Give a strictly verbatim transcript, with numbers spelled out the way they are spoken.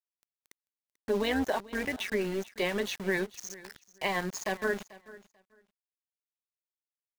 The winds uprooted trees, damaged roofs, and severed